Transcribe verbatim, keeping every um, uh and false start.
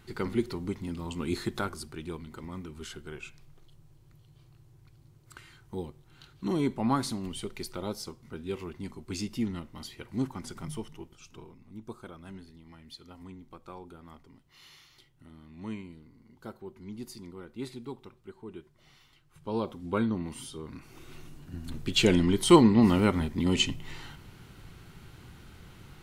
И конфликтов быть не должно. Их и так за пределами команды выше крыши. Вот. Ну и по максимуму все-таки стараться поддерживать некую позитивную атмосферу. Мы, в конце концов, тут что не похоронами занимаемся, да, мы не патологоанатомы. Мы, как вот в медицине говорят, если доктор приходит в палату к больному с печальным лицом, ну, наверное, это не очень